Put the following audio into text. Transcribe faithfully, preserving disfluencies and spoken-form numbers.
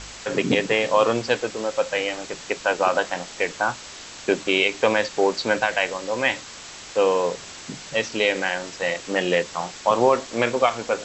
दिखे थे, और उनसे तो तुम्हें पता ही है मैं कित, कितना ज्यादा कनेक्टेड था, क्योंकि एक तो मैं स्पोर्ट्स में था ताइक्वांडो में, तो इसलिए मैं उनसे मिल लेता हूँ, और वो मेरे को काफी पसंद